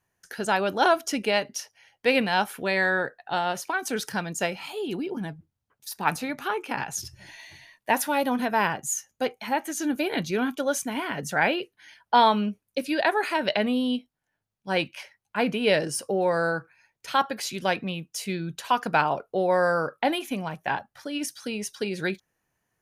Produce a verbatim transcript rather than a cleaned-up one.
'Cause I would love to get big enough where, uh, sponsors come and say, "Hey, we wanna sponsor your podcast." That's why I don't have ads, but that's an advantage. You don't have to listen to ads, right? Um, if you ever have any, like, ideas or topics you'd like me to talk about or anything like that, please, please, please reach